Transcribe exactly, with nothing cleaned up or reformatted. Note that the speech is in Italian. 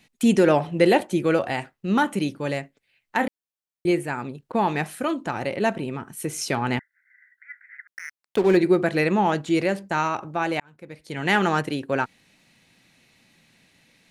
Titolo dell'articolo è "Matricole, arri gli esami, come affrontare la prima sessione". Tutto quello di cui parleremo oggi in realtà vale anche per chi non è una matricola.